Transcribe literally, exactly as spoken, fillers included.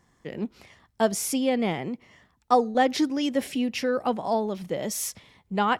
of C N N, allegedly the future of all of this, not